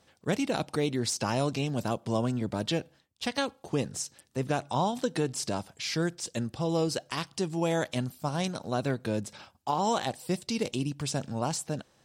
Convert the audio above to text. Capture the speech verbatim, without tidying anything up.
Ready to upgrade your style game without blowing your budget? Check out Quince. They've got all the good stuff, shirts and polos, activewear, and fine leather goods, all at fifty to eighty percent less than